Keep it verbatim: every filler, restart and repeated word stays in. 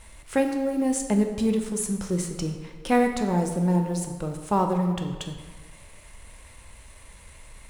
Friendliness and a beautiful simplicity characterize the manners of both father and daughter.